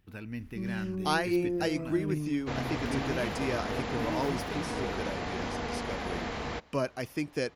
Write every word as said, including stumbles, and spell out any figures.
Totalmente grande. I, I agree with you. I think it's a good idea. I think there will always be some good ideas in Discovery. But I think that